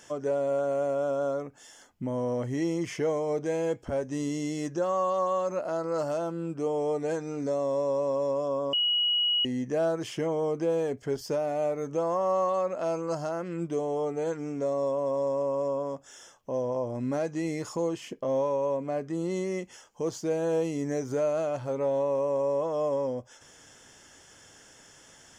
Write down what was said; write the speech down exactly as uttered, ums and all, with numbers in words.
در ماهی شده پدیدار الحمدلله، در شده پسردار الحمدلله. آمدی خوش آمدی حسین زهرا،